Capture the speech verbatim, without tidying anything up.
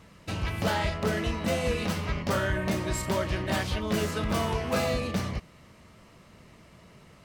Flag burning day, burning the scourge of nationalism away.